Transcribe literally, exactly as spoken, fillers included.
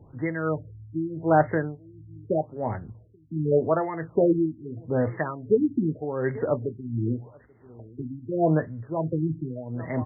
beginner lesson, step one. You know, what I want to show you is the foundation chords of the blues, and then jump into them and